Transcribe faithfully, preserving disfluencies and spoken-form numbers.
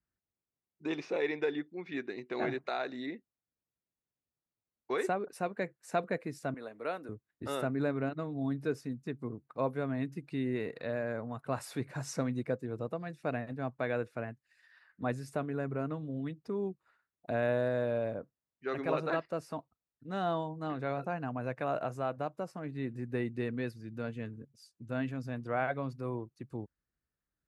deles saírem dali com vida. Então é. ele tá ali... Oi? Sabe, sabe, que, sabe o que, é que isso está me lembrando? Isso está ah. me lembrando muito, assim, tipo, obviamente que é uma classificação indicativa totalmente diferente, uma pegada diferente, mas isso está me lembrando muito é, aquelas adaptações... Não, não, Jogos Mortais não, mas aquelas as adaptações de D e D mesmo, de Dungeons, Dungeons and Dragons, do tipo